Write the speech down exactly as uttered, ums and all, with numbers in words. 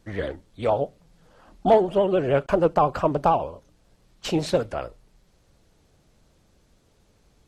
人有，梦中的人看得到看不到，青色灯。